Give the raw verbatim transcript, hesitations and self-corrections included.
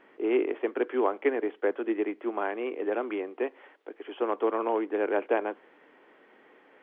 e sempre più anche nel rispetto dei diritti umani e dell'ambiente, perché ci sono attorno a noi delle realtà